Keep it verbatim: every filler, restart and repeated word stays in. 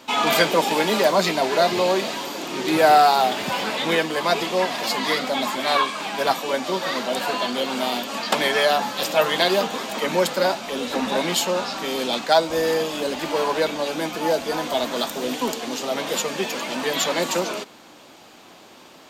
un centro juvenil y además inaugurarlo hoy, un día muy emblemático, que es el Día Internacional de la Juventud, que me parece también una, una idea extraordinaria, que muestra el compromiso que el alcalde y el equipo de gobierno de Mentrida tienen para con la juventud, que no solamente son dichos, también son hechos.